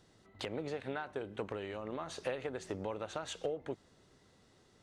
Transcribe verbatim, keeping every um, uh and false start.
Και μην ξεχνάτε ότι το προϊόν μας έρχεται στην πόρτα σας όπου